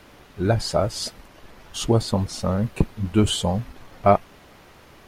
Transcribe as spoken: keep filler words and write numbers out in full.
Lassas, soixante-cinq, deux cents à